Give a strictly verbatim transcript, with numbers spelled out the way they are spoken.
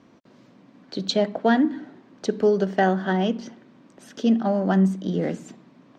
To check one, to pull the fell hide, skin over one's ears.